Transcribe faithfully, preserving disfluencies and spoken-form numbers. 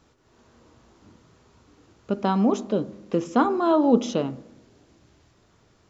потому что ты самая лучшая